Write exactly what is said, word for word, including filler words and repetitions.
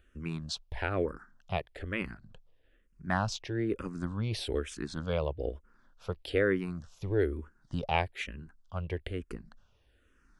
means power at command, mastery of the resources available for carrying through the action undertaken.